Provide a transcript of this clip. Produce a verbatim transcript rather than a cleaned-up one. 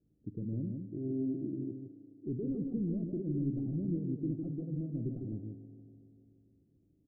كمان و... ودايما بكون ناطر انه يدعموني وانه يكونوا حد قد ما انا بدعمهم.